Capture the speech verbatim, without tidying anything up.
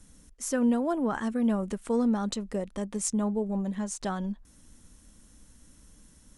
So no one will ever know the full amount of good that this noble woman has done.